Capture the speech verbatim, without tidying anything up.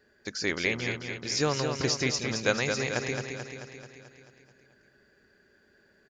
К заявлению, сделанному представителем Индонезии от имени